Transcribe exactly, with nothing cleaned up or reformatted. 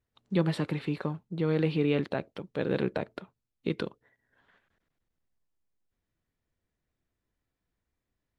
Yo me sacrifico. Yo elegiría el tacto, perder el tacto. ¿Y tú?